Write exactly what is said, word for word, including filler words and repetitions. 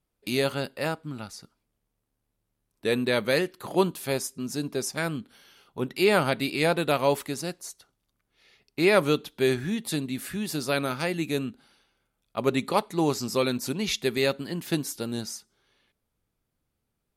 Ehre erben lasse. Denn der Welt Grundfesten sind des Herrn, und er hat die Erde darauf gesetzt. Er wird behüten die Füße seiner Heiligen, aber die Gottlosen sollen zunichte werden in Finsternis.